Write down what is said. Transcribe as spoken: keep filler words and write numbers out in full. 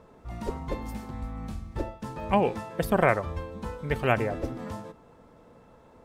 Oh, esto es raro, dijo Lariat.